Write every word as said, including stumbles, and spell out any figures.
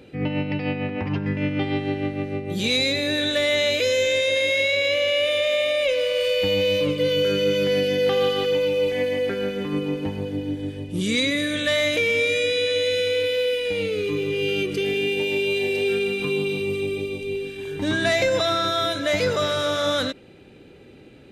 You lady, you lady, lay one, lay one.